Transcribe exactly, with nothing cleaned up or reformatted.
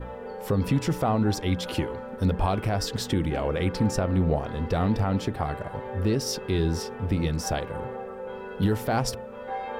From Future Founders H Q in the podcasting studio at eighteen seventy-one in downtown Chicago, this is The Insider, your fast